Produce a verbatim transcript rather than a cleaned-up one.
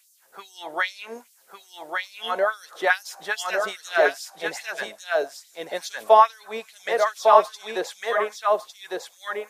who will reign, who will reign on earth, just, just as he does, just as he does in heaven. And so, Father, we commit ourselves to you this morning, ourselves to you this morning.